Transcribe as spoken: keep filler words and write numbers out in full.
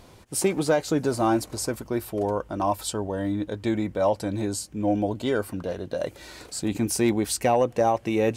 The seat was actually designed specifically for an officer wearing a duty belt in his normal gear from day to day. So you can see we've scalloped out the edge